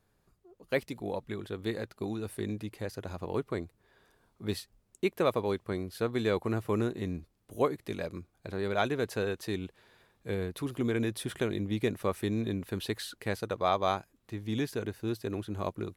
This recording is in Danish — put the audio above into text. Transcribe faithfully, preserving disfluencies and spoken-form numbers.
rigtig gode oplevelser ved at gå ud og finde de kasser, der har favoritpoint. Hvis ikke der var favoritpoint, så ville jeg jo kun have fundet en brøkdel af dem. Altså, jeg ville aldrig være taget til øh, tusind kilometer ned i Tyskland en weekend for at finde en fem seks kasser, der bare var det vildeste og det fedeste, jeg nogensinde har oplevet.